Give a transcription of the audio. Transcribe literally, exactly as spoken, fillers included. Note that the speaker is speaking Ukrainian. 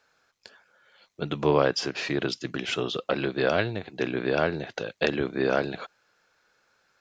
Видобувають сапфіри здебільшого з алювіальних, делювіальних та елювіальних